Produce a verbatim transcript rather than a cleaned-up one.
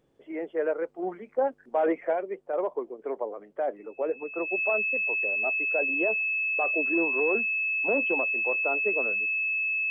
La Presidencia de la República va a dejar de estar bajo el control parlamentario, lo cual es muy preocupante porque además Fiscalía va a cumplir un rol mucho más importante con el